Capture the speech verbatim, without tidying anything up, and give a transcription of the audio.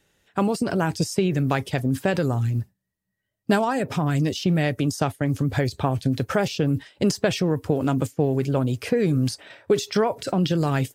and wasn't allowed to see them by Kevin Federline. Now, I opine that she may have been suffering from postpartum depression in special report number four with Lonnie Coombs, which dropped on July